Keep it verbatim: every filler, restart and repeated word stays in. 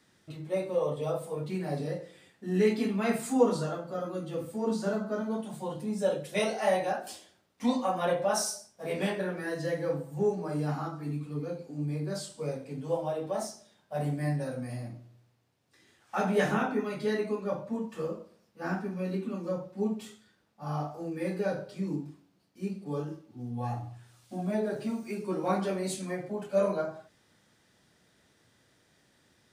Multiply करो और जवाब फोर्टीन आ जाए, लेकिन मैं फोर ज़रब करूंगा, जब फोर ज़रब करूंगा तो फोर्टीन ज़रब ट्वेल्व आएगा, टू हमारे पास रिमाइंडर में आ जाएगा, वो मैं यहाँ पे निकलूंगा ओमेगा स्क्वायर के दो हमारे पास रिमाइंडर में है। अब यहाँ पे मैं क्या लिखूंगा, पुट, यहाँ पे मैं लिख लूंगा put omega cube equal one, omega cube equal one, जब इसमें मैं पुट करूंगा